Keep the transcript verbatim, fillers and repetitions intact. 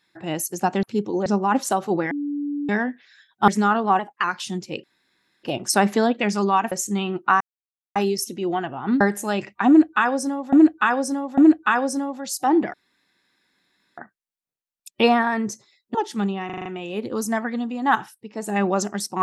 is that there's people, there's a lot of self-awareness. Um, there's not a lot of action taking. So I feel like there's a lot of listening. I, I used to be one of them where it's like, I'm an, I was an over, I'm an, I was an over, I'm an, I was an overspender. And how much money I made, it was never going to be enough because I wasn't responsible